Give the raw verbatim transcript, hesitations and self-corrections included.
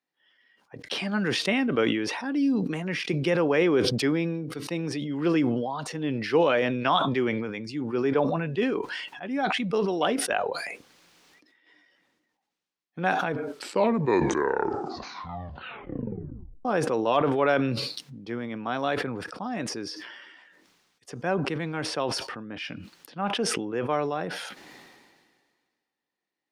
I can't understand about you is how do you manage to get away with doing the things that you really want and enjoy and not doing the things you really don't want to do? How do you actually build a life that way? And I, I've thought about that. I realized a lot of what I'm doing in my life and with clients is it's about giving ourselves permission to not just live our life,